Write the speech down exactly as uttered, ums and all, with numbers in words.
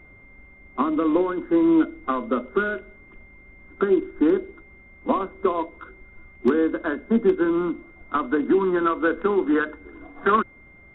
on the launching of the first spaceship, Vostok, with a citizen of the Union of the Soviet